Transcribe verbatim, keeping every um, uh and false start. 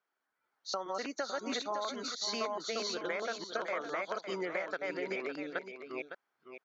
Sa'n tritich húshâldens sieten sonder wetterster en noch yn de wetterhiening.